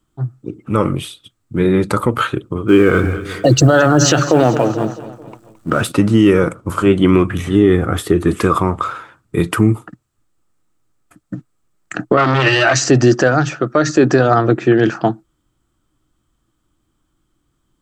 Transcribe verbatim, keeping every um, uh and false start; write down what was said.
Non, mais, mais t'as compris. En vrai, euh, Et tu vas l'investir comment, par exemple? bah, je t'ai dit, euh, en vrai, l'immobilier, acheter des terrains et tout. Ouais, mais acheter des terrains, tu peux pas acheter des terrains avec huit mille francs.